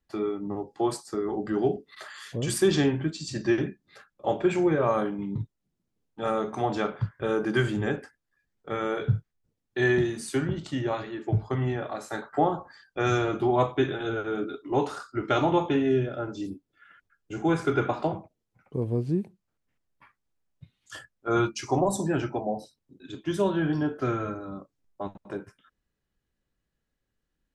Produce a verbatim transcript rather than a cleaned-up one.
de nos postes au bureau. Tu Ouais. sais, j'ai une petite idée. On peut jouer à une, euh, comment dire, euh, des devinettes. Euh, et celui qui arrive au premier à cinq points, euh, doit payer, euh, l'autre, le perdant doit payer un dîner. Du coup, est-ce que tu es partant? Bah, vas-y. Euh, tu commences ou bien je commence? J'ai plusieurs devinettes euh, en tête.